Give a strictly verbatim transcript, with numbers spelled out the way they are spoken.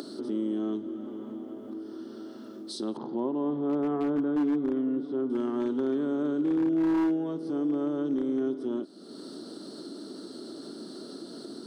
سخرها عليهم سبع ليال وثمانية